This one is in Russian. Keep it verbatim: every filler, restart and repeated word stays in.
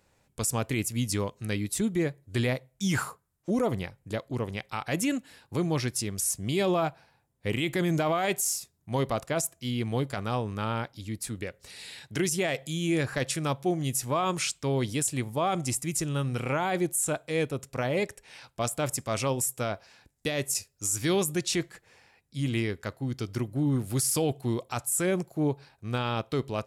посмотреть видео на YouTube для их уровня, для уровня А один, вы можете им смело рекомендовать мой подкаст и мой канал на YouTube. Друзья, и хочу напомнить вам, что если вам действительно нравится этот проект, поставьте, пожалуйста, пять звездочек или какую-то другую высокую оценку на той платформе,